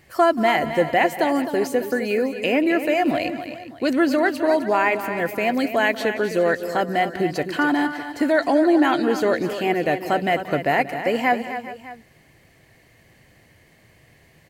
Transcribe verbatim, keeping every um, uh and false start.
Club Med, the best all-inclusive for you and your family. With resorts worldwide, from their family flagship resort, Club Med Punta Cana, to their only mountain resort in Canada, Club Med Quebec, they have...